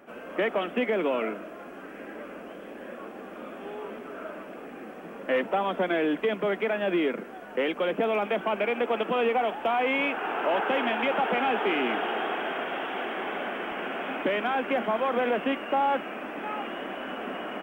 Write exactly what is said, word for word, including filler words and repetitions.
que consigue el gol. Estamos en el tiempo que quiere añadir el colegiado holandés Van der Ende cuando puede llegar Oktay. Oktay Mendieta, penalti. Penalti a favor del Besiktas.